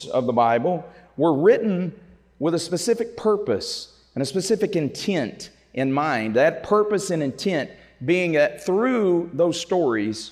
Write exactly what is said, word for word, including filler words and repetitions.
of the Bible were written with a specific purpose and a specific intent in mind. That purpose and intent being that through those stories,